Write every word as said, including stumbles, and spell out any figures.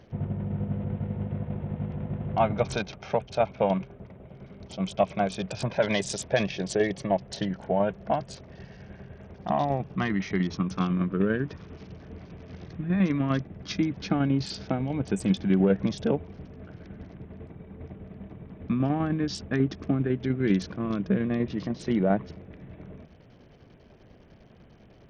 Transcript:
I've got it propped up on some stuff now, so it doesn't have any suspension, so it's not too quiet, but I'll maybe show you sometime on the road. Hey, my cheap Chinese thermometer seems to be working still. Minus eight point eight degrees, I don't know if you can see that.